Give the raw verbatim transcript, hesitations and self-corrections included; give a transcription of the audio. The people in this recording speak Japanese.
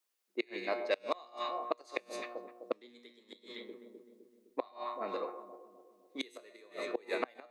っていう風になっちゃうのは、まあ、確かに倫理的にまあなんだろう、卑下されるような行為ではないな